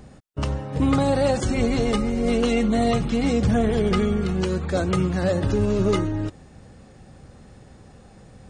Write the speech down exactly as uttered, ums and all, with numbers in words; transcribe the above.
मेरे सीने की धड़कन है तू।